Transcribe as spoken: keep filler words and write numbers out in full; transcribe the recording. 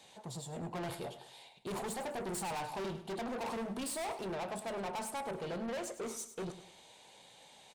pues eso, en colegios. Y justo que te pensabas, joder, yo tengo que coger un piso y me va a costar una pasta porque Londres es el